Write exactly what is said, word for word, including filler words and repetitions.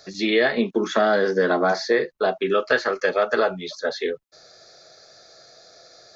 G I A impulsa des de la base la pilota és el terrat de l'administració.